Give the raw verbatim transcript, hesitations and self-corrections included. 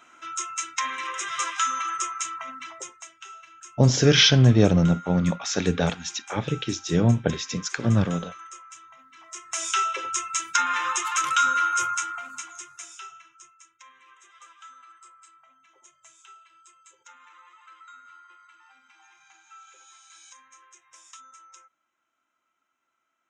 Он совершенно верно напомнил о солидарности Африки с делом палестинского народа.